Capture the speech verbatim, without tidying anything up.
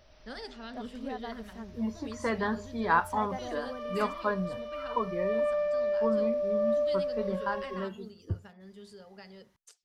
Il succède ainsi à Hans Jochen Vogel, promu ministre fédéral de la Justice.